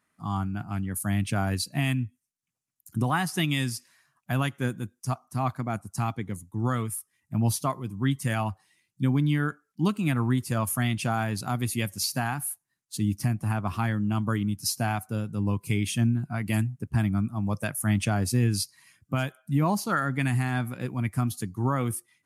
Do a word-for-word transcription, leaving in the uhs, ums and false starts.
on on your franchise. And the last thing is, I like the the t- talk about the topic of growth, and we'll start with retail. You know, when you're looking at a retail franchise, obviously you have to staff, so you tend to have a higher number. You need to staff the the location, again, depending on, on what that franchise is. But you also are going to have, when it comes to growth,